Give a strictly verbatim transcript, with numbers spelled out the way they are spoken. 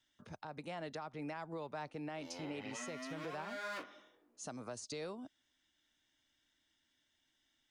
uh, began adopting that rule back in nineteen eighty-six. Remember that? Some of us do.